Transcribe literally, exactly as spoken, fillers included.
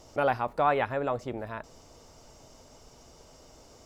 นั่นแหละครับก็อยากให้ไปลองชิมนะฮะ